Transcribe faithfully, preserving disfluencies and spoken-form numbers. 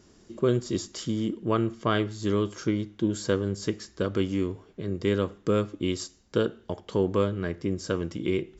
sequence is T one five Zero three two seven six W and Date of birth is Third October nineteen seventy eight.